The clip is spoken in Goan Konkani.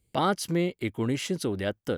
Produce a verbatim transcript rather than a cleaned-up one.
पांच मे एकुणीसशें चवद्यात्तर